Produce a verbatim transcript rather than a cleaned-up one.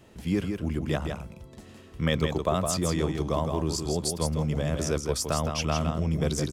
Vir v Ljubljani. Med okupacijo je v dogovoru z vodstvom univerze postal član univerzitetnega